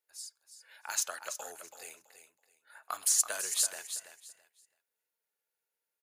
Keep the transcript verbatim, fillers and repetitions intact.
I start to overthink. I'm stutter stepping.